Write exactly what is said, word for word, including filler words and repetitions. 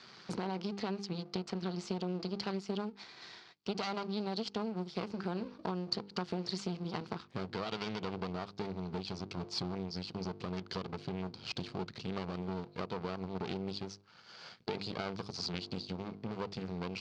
Das sind Energietrends wie Dezentralisierung, Digitalisierung. Geht der Energie in eine Richtung, wo wir helfen können, und dafür interessiere ich mich einfach. Ja, gerade wenn wir darüber nachdenken, in welcher Situation sich unser Planet gerade befindet, Stichwort Klimawandel, Erderwärmung oder ähnliches, denke ich einfach, es ist wichtig, jungen, innovativen Menschen